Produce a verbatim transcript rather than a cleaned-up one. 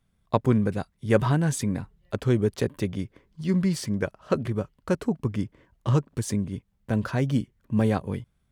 ꯑꯄꯨꯟꯕꯗ ꯌꯥꯚꯥꯅꯥꯁꯤꯡꯅ ꯑꯊꯣꯏꯕ ꯆꯩꯇ꯭ꯌꯒꯤ ꯌꯨꯝꯕꯤꯁꯤꯡꯗ ꯍꯛꯂꯤꯕ ꯀꯠꯊꯣꯛꯄꯒꯤ ꯑꯍꯛꯄꯁꯤꯡꯒꯤ ꯇꯪꯈꯥꯏꯒꯤ ꯃꯌꯥ ꯑꯣꯏ꯫